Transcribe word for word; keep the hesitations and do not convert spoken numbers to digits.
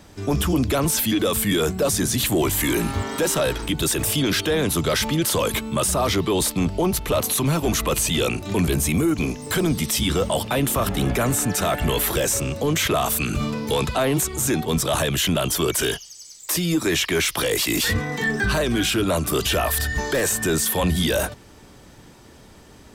und tun ganz viel dafür, dass sie sich wohlfühlen. Deshalb gibt es in vielen Stellen sogar Spielzeug, Massagebürsten und Platz zum Herumspazieren. Und wenn sie mögen, können die Tiere auch einfach den ganzen Tag nur fressen und schlafen. Und eins sind unsere heimischen Landwirte: tierisch gesprächig. Heimische Landwirtschaft. Bestes von hier.